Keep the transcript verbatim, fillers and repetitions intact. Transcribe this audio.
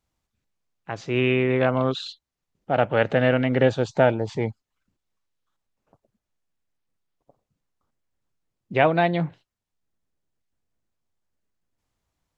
Así, digamos, para poder tener un ingreso estable, sí. Ya un año.